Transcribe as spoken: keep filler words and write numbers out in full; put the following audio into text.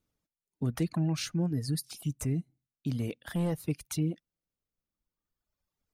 Au déclenchement des hostilités, il est réaffecté